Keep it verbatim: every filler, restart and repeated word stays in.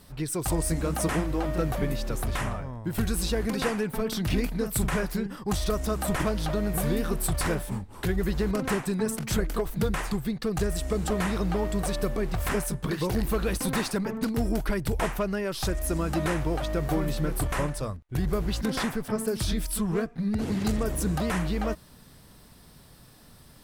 Gehst aufs Haus in ganze Runde und dann bin ich das nicht mal. Wie fühlt es sich eigentlich an, den falschen Gegner zu battlen und statt hart zu punchen, dann ins Leere zu treffen? Klinge wie jemand, der den ersten Track aufnimmt. Du Winkler, der sich beim Jonglieren maut und sich dabei die Fresse bricht. Warum vergleichst du dich denn mit nem Urukai, du Opfer? Naja, schätze mal, die Lane brauch ich dann wohl nicht mehr zu kontern. Lieber hab ich ne schiefe Fast als schief zu rappen und niemals im Leben jemand